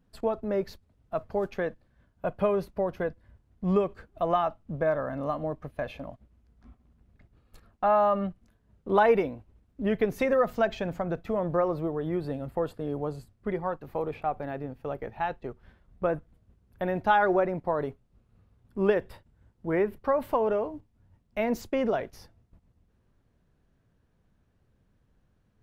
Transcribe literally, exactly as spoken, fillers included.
That's what makes a portrait, a posed portrait, look a lot better and a lot more professional. Um, lighting. You can see the reflection from the two umbrellas we were using. Unfortunately, it was pretty hard to Photoshop, and I didn't feel like it had to. But an entire wedding party lit with ProPhoto and speed lights.